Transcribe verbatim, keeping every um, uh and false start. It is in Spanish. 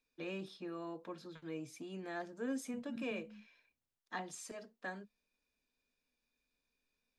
colegio, por sus medicinas. Entonces siento que Ujú. al ser tan